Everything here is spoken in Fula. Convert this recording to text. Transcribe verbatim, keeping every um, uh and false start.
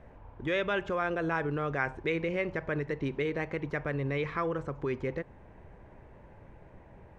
joyebal cowangal laabi nogas ɓeyde hen capanɗe tati ɓeyda kadi capanɗe nayyi hawra sappo e jeetati